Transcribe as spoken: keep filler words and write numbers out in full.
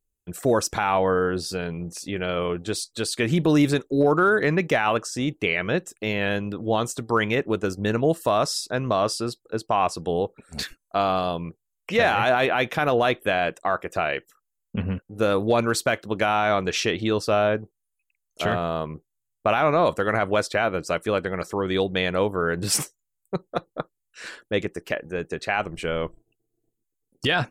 and force powers, and you know, just just he believes in order in the galaxy, damn it, and wants to bring it with as minimal fuss and muss as as possible. Um, okay. Yeah, I I kind of like that archetype. Mm-hmm. The one respectable guy on the shit heel side. Sure. Um, but I don't know if they're gonna have Wes Chatham. I feel like they're gonna throw the old man over and just make it the the, the Chatham show. Yeah,